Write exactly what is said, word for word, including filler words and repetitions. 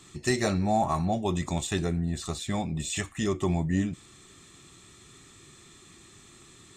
Il est également un membre du conseil d'administration du Circuit automobile.